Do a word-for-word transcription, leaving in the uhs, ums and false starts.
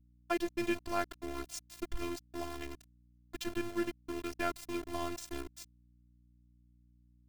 I defeated Blackboard's supposed blind, which had been ridiculed as absolute nonsense.